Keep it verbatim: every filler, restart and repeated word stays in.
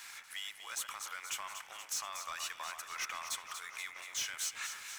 wie U S-Präsident Trump und zahlreiche weitere Staats- und Regierungschefs